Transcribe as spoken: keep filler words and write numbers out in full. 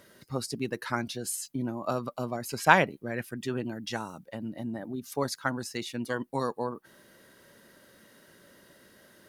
supposed to be the conscious, you know, of, of our society, right? If we're doing our job, and, and that we force conversations or, or, or